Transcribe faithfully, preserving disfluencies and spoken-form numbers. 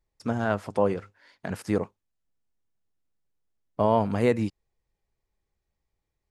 اسمها فطاير، يعني فطيرة. اه، ما هي دي.